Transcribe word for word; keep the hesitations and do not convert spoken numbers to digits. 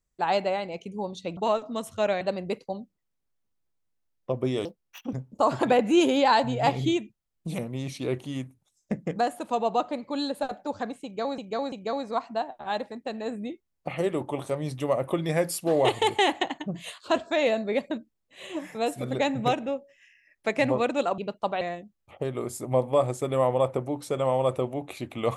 العاده يعني اكيد هو مش هيجيبها مسخره، ده من بيتهم. طبيعي. طبعا بديهي يعني اكيد يعني شيء اكيد. بس فبابا كان كل سبت وخميس يتجوز يتجوز يتجوز واحده، عارف انت الناس دي. حلو، كل خميس جمعه كل نهايه اسبوع واحده. حرفيا بجد. بس فكان برضو فكانوا برضو الاب بالطبع يعني. حلو، مرضاها سلم على مرات ابوك، سلم على مرات ابوك شكله.